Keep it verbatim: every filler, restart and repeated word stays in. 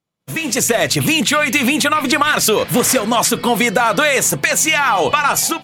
vinte e sete, vinte e oito e vinte e nove de março, você é o nosso convidado especial para a Super